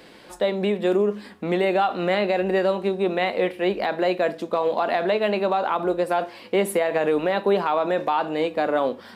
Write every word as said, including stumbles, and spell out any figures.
Time भी जरूर मिलेगा, मैं गारंटी देता हूं, क्योंकि मैं ये ट्रिक अप्लाई कर चुका हूं और अप्लाई करने के बाद आप लोग के साथ ये शेयर कर रही हूं। मैं कोई हवा में बात नहीं कर रहा हूं।